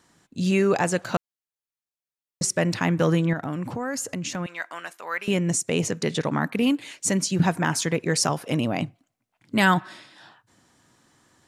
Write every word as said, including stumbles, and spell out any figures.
you as a coach spend time building your own course and showing your own authority in the space of digital marketing, since you have mastered it yourself anyway. Now,